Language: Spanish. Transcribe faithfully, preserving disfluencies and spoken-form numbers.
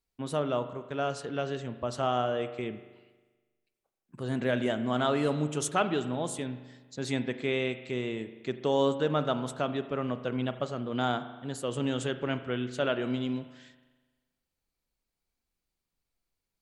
Hemos hablado, creo que la, la sesión pasada, de que pues en realidad no han habido muchos cambios, ¿no? Se, se siente que, que, que todos demandamos cambios, pero no termina pasando nada. En Estados Unidos, por ejemplo, el salario mínimo